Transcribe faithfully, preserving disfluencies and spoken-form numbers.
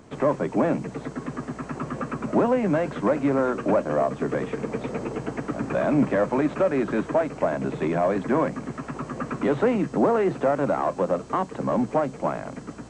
Catastrophic winds. Willie makes regular weather observations and then carefully studies his flight plan to see how he's doing. You see, Willie started out with an optimum flight plan.